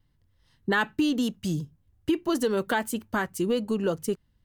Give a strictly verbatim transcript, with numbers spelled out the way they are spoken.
Na P D P, People's Democratic Party wey Goodluck take